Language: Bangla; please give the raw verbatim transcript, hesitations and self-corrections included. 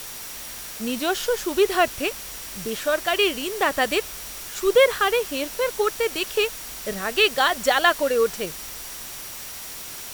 নিজস্ব সুবিধার্থে বেসরকারি ঋণদাতাদের সুদের হারে হেরফের করতে দেখে রাগে গা জ্বালা করে ওঠে।